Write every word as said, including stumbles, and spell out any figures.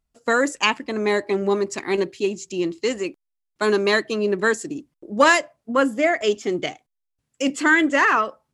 first African-American woman to earn a P H D in physics from an American university. What was their H in debt? It turned out